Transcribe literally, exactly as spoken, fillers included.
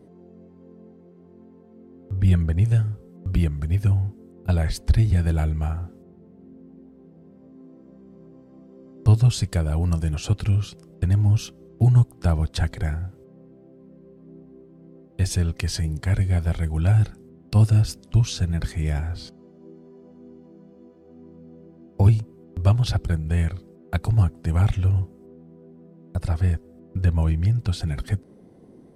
Bienvenida, bienvenido a la estrella del alma. Todos y cada uno de nosotros tenemos un octavo chakra. Es el que se encarga de regular todas tus energías. Hoy vamos a aprender a cómo activarlo a través de movimientos energéticos